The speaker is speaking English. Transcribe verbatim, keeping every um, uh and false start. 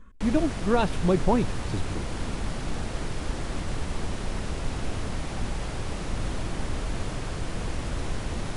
You don't grasp my point, says Blue.